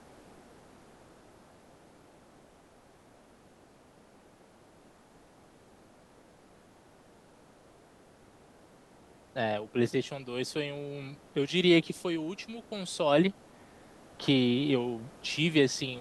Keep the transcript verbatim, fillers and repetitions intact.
É, o PlayStation dois foi um... Eu diria que foi o último console que eu tive, assim,